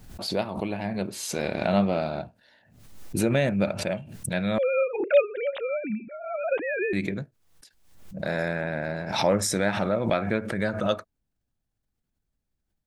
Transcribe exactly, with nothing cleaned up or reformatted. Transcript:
سباحة وكل حاجة، بس آه، أنا ب... زمان بقى فاهم يعني أنا دي كده آه، حوار السباحة ده، وبعد كده اتجهت أكتر.